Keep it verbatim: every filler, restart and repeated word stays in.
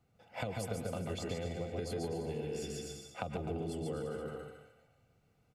helps them understand what this world is, how the rules work.